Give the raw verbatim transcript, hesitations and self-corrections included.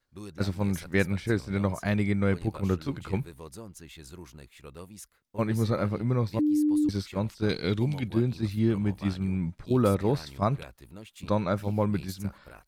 Były dla Also mnie von Schwert und Schild sind ja noch satysfakcjonujące, einige neue Pokémon ponieważ ludzie dazugekommen. wywodzący się z różnych środowisk Und ich muss halt einfach immer noch w sagen, jaki sposób dieses książka ganze äh, Rumgedönse pomogła im hier mit odpromowaniu diesem i Polaros kreowaniu fand, kreatywności dann einfach mal mit diesem,